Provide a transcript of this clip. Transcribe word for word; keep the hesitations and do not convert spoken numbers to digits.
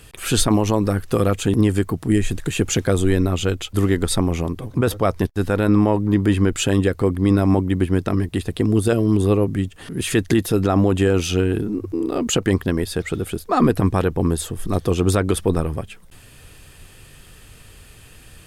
Przy samorządach to raczej nie wykupuje się, tylko się przekazuje na rzecz drugiego samorządu. Bezpłatnie. Ten teren moglibyśmy przejąć jako gmina, moglibyśmy tam jakieś takie muzeum zrobić, świetlice dla młodzieży. No, przepiękne miejsce przede wszystkim. Mamy tam parę pomysłów na to, żeby zagospodarować.